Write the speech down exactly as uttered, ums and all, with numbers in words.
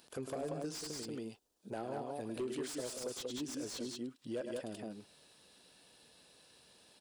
Confide this to me now and give yourself such ease as you yet can.